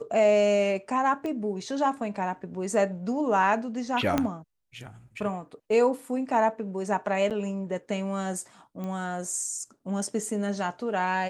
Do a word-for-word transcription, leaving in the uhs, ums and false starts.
é, Carapebus. Tu já foi em Carapebus? É do lado de Já, Jacumã. já, já. Pronto. Eu fui em Carapebus, a praia é linda, tem umas, umas, umas piscinas naturais.